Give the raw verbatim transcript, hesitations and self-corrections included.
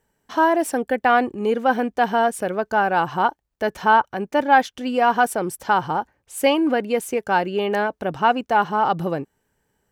आहारसङ्कटान् निर्वहन्तः सर्वकाराः तथा अन्ताराष्ट्रियाः संस्थाः सेन् वर्यस्य कार्येण प्रभाविताः अभवन्।